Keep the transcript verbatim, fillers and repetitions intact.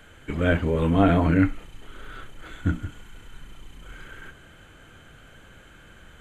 Get back about a mile here.